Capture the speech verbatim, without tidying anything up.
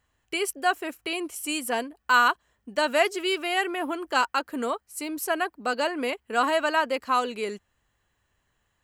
टिस द fifteenth season आ the ways we where मे हुनका एखनो सिम्पसनक बगलमे रहयवला देखाओल गेल।